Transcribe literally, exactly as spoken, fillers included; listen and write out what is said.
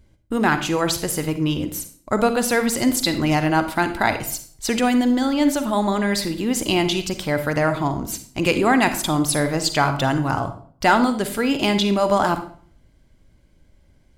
who match your specific needs, or book a service instantly at an upfront price. So join the millions of homeowners who use Angie to care for their homes and get your next home service job done well. Download the free Angie mobile app.